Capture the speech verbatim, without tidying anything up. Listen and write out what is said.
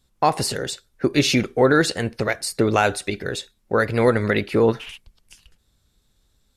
Officers, who issued orders and threats through loudspeakers, were ignored and ridiculed.